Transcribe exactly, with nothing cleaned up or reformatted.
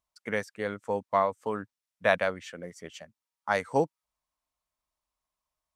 Grayscale for powerful data visualization. I hope